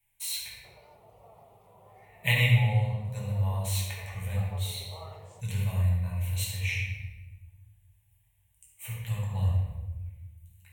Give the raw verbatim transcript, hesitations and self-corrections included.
any more than the mask prevents the divine manifestation. Footnote one.